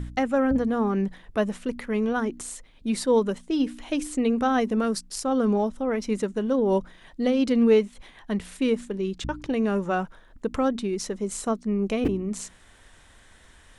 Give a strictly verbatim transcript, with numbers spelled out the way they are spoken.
Ever and anon, by the flickering lights, you saw the thief hastening by the most solemn authorities of the law, laden with, and fearfully chuckling over, the produce of his sudden gains.